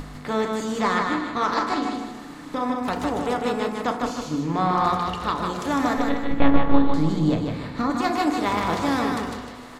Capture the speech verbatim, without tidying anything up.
哥吉拉啊，对，都反正我不要被人家知道不行吗？好，你知道吗？这个是这样的，我之一耶。好，这样看起来好像